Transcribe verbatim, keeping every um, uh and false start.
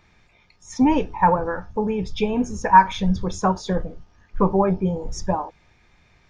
Snape, however, believes James's actions were self-serving, to avoid being expelled.